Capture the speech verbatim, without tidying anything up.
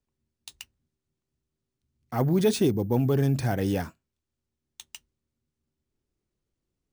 Abuja ce babban birnin tarayya.